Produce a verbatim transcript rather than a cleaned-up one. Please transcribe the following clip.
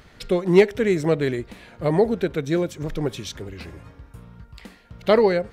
что некоторые из моделей могут это делать в автоматическом режиме. Второе.